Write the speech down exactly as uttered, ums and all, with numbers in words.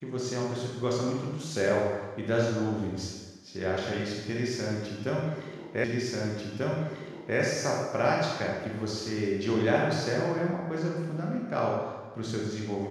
que você é uma pessoa que gosta muito do céu e das nuvens. Você acha isso interessante. Então, é interessante. Então, essa prática que você, de olhar o céu é uma coisa fundamental para o seu desenvolvimento.